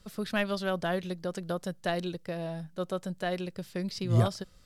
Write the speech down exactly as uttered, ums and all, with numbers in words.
volgens mij was wel duidelijk dat ik dat een tijdelijke, dat dat een tijdelijke functie was. Ja.